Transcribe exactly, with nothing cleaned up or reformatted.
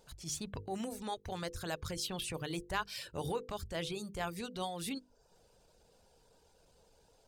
participe au mouvement pour mettre la pression sur l'État. Reportage et interview dans une